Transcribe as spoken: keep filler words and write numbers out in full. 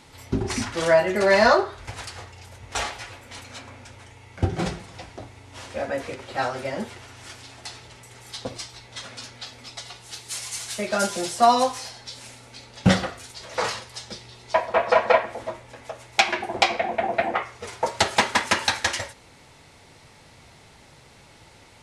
Spread it around. Grab my paper towel again. Take on some salt.